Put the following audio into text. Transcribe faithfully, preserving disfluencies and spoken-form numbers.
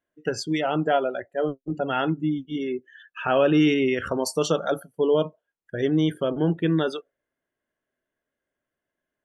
تسويق عندي على الاكونت، انا عندي حوالي خمستاشر ألف فولور، فاهمني؟ فممكن أزق.